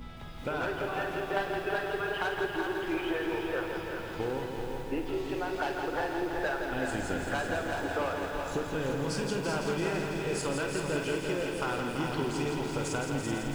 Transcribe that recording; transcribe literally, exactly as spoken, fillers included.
و در میدونن که من چند تا دروغ توی شعر گفتم. خب یکی که من قدم‌قدر نیستم عزیزم، قدم کوتاه. خب محسن جان درباره اصالت در جایی که فرمودی توضیح مختصر میدی؟